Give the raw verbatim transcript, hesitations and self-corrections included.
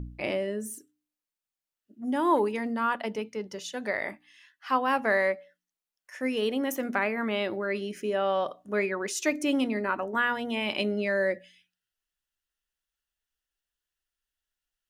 is no, you're not addicted to sugar. However, creating this environment where you feel, where you're restricting and you're not allowing it and you're